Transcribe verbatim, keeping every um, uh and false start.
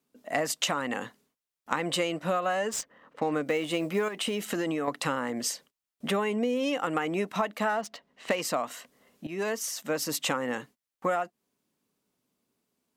as China. I'm Jane Perlez, former Beijing bureau chief for The New York Times. Join me on my new podcast, Face Off, U S versus China, where I'll